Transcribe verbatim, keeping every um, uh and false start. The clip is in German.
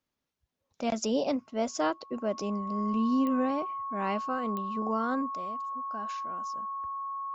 Der See entwässert über den Lyre River in Juan de Fuca Straße.